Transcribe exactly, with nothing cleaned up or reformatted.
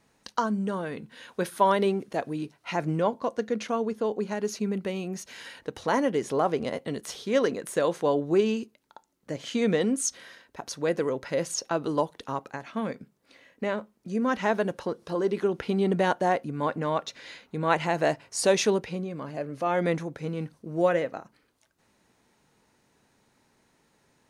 unknown. We're finding that we have not got the control we thought we had as human beings. The planet is loving it and it's healing itself while we, the humans, perhaps we're the real pests, are locked up at home. Now, you might have an, a political opinion about that, you might not. You might have a social opinion, you might have an environmental opinion, whatever.